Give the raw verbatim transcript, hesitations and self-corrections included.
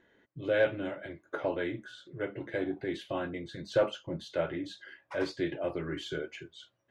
Lerner and colleagues replicated these findings in subsequent studies, as did other researchers.